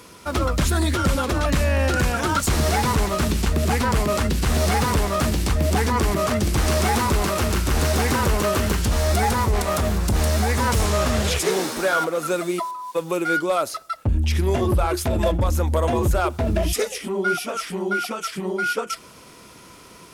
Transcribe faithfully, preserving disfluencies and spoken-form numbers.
Прям разорви вырви глаз. Чкнул так, словно басом порвал зап. Еще чкнул, еще чкнул, еще чкнул, еще чкнул.